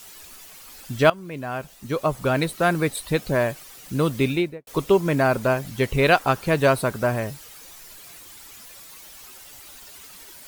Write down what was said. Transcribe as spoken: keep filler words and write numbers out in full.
ਜਮ ਮੀਨਾਰ, ਜੋ ਅਫ਼ਗ਼ਾਨਿਸਤਾਨ ਵਿੱਚ ਸਥਿਤ ਹੈ, ਨੂੰ ਦਿੱਲੀ ਦੇ ਕੁਤੁਬ ਮੀਨਾਰ ਦਾ ਜਠੇਰਾ ਆਖਿਆ ਜਾ ਸਕਦਾ ਹੈ।